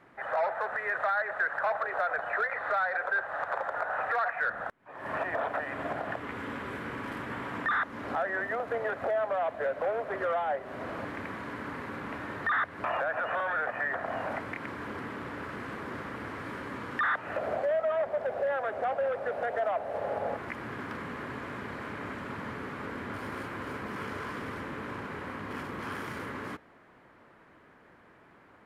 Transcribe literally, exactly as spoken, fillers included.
Also be advised, there's companies on the tree side of this structure. Chief Speed. Are you using your camera up there? Those are your eyes. That's affirmative, Chief. Stand off with the camera. Tell me what you're picking up.